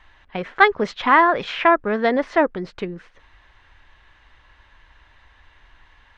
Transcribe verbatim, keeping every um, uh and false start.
A thankless child is sharper than a serpent's tooth.